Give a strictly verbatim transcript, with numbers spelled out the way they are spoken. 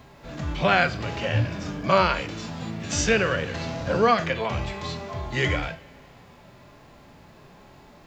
Plasma cannons, mines, incinerators, and rocket launchers. You got